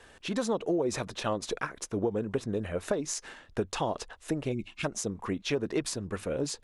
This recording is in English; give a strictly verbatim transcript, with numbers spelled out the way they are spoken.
She does not always have the chance to act the woman written in her face, the tart, thinking, handsome creature that Ibsen prefers.